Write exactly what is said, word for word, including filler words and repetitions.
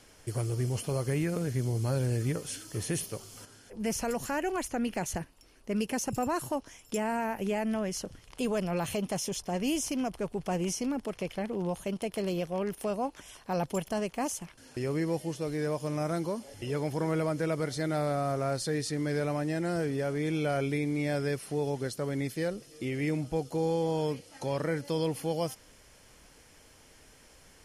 Y cuando vimos todo aquello dijimos, madre de Dios, ¿qué es esto? Desalojaron hasta mi casa. De mi casa para abajo ya, ya no eso. Y bueno, la gente asustadísima, preocupadísima, porque claro, hubo gente que le llegó el fuego a la puerta de casa. Yo vivo justo aquí debajo del Naranco, y yo conforme levanté la persiana a las seis y media de la mañana, ya vi la línea de fuego que estaba inicial, y vi un poco correr todo el fuego hacia